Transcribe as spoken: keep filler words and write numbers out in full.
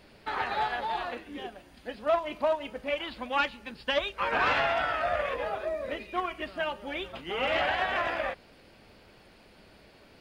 Miss Roly-Poly Potatoes from Washington State. Miss Do-It-Yourself Week. Yeah.